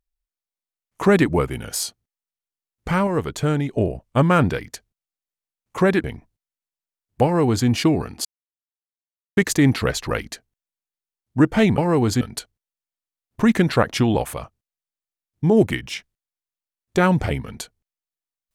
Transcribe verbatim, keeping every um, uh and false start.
Creditworthiness. Power of attorney or a mandate. Crediting. Borrower's insurance. Fixed interest rate. Repayment. Borrower's int. Pre-contractual offer. Mortgage. Down payment.